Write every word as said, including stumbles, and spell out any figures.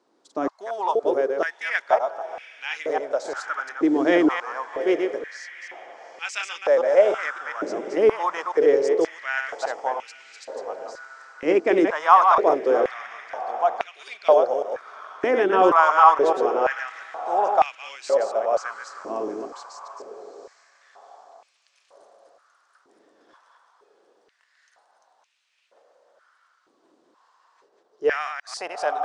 tai kuulopuheita tai tiekartta näihin ystäväni Timo Heinonen on Twitterissä. Mä sanon teille hei ei budjettiriihessä päätöksiä kolmekymmentätuhatta. Eikä niitä jalkapantoja vaikka kuinka on. Teille nauraa ja nauristelua. Tulkaa pois sieltä vasemmasta hallituksesta. Ja sitten